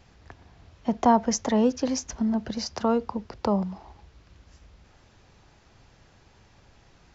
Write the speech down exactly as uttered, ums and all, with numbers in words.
этапы строительства на пристройку к дому